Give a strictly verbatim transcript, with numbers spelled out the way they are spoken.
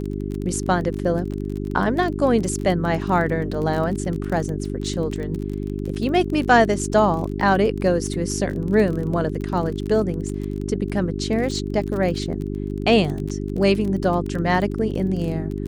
responded Philip. "I'm not going to spend my hard-earned allowance in presents for children. If you make me buy this doll, out it goes to a certain room in one of the college buildings to become a cherished decoration." And, waving the doll dramatically in the air,